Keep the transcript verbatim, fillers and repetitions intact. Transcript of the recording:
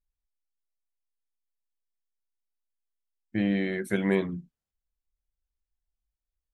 في فيلمين.